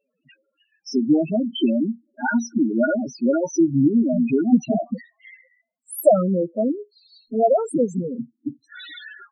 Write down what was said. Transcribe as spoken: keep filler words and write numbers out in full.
So go ahead, Kim. Ask me, what else? What else is new on Germantown? So, Nathan, what else is new?